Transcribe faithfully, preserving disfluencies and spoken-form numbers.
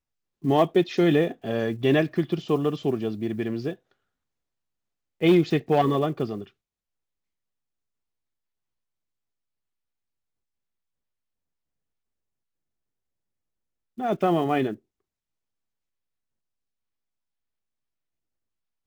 Muhabbet şöyle, e, genel kültür soruları soracağız birbirimize. En yüksek puan alan kazanır. Ha tamam aynen.